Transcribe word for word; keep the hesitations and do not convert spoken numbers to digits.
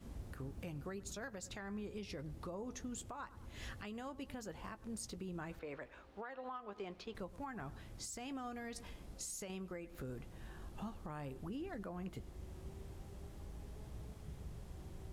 and great service, Terramita is your go-to spot. I know because it happens to be my favorite, right along with Antico Forno. Same owners, same great food. All right, we are going to